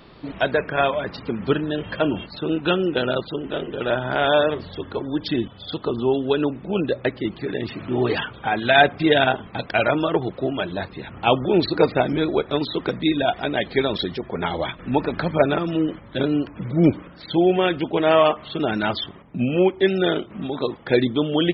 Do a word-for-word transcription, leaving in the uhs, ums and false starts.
Adakawa a cikin birnin Kano sun gangara sun gangara har suka wuce suka zo wani gun da ake kiran shi Doya a Lafiya a ƙaramar hukumar Lafiya. A gun suka same waɗansu kabila ana kiransu Jukunawa. Muka kafa namu ɗan gu, su ma Jukunawa suna nasu. Mu ɗinnan muka karbi mulki